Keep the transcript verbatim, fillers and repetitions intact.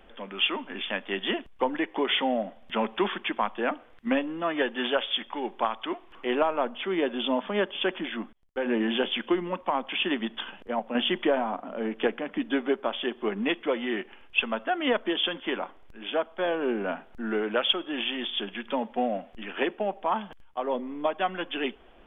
en dessous, et c'est interdit. Comme les cochons, ils ont tout foutu par terre. Maintenant, il y a des asticots partout. Et là, là-dessous, il y a des enfants, il y a tout ça qui joue. Ben, les asticots, ils montent par toucher les vitres. Et en principe, il y a euh, quelqu'un qui devait passer pour nettoyer ce matin, mais il n'y a personne qui est là. J'appelle le, la sodégiste du tampon, il ne répond pas. Alors, madame la directrice,